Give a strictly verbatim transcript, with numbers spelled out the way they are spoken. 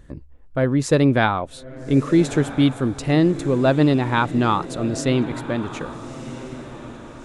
by resetting valves, increased her speed from ten to eleven and a half knots on the same expenditure.